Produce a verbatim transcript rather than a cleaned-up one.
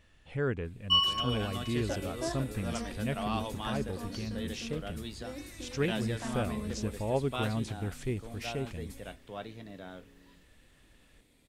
inherited and external ideas about some things connected with the Bible began to be shaken. Straightway fell, as if all the grounds of their faith were shaken.